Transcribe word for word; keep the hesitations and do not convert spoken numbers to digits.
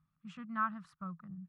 You should not have spoken.